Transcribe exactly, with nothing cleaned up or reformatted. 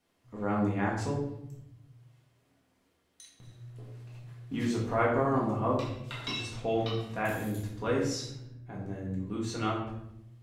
around the axle. Use a pry bar on the hub to just hold that into place and then loosen up